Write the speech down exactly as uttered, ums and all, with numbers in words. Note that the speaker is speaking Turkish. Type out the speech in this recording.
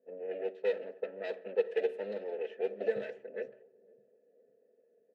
Mutfağı masanın altında telefonla mı uğraşıyor bilemezsiniz.